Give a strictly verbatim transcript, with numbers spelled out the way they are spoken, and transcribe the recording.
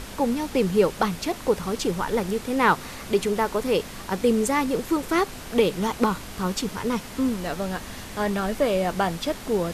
cùng nhau tìm hiểu bản chất của thói trì hoãn là như thế nào để chúng ta có thể à, tìm ra những phương pháp để loại bỏ thói trì hoãn này. Ừ, dạ vâng ạ. À, nói về bản chất của